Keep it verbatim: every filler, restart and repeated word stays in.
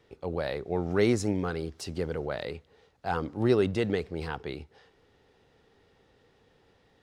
away or raising money to give it away um, really did make me happy.